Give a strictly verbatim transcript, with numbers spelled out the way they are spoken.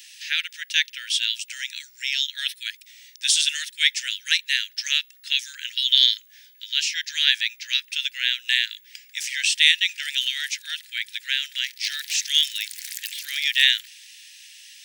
How to protect ourselves during a real earthquake. This is an earthquake drill right now. Drop, cover, and hold on. Unless you're driving, drop to the ground now. If you're standing during a large earthquake, the ground might jerk strongly and throw you down.